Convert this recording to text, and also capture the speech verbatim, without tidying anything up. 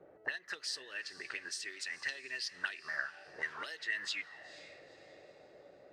Then took Soul Edge and became the series' antagonist, Nightmare. In Legends, you